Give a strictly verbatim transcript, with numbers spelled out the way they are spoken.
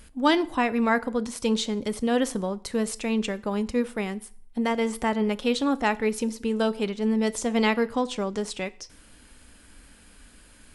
One quite remarkable distinction is noticeable to a stranger going through France, and that is that an occasional factory seems to be located in the midst of an agricultural district.